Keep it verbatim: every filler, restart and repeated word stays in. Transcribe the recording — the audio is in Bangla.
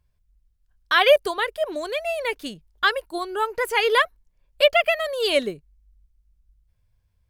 আরে, তোমার কি মনে নেই নাকি আমি কোন রংটা চাইলাম? এটা কেন নিয়ে এলে?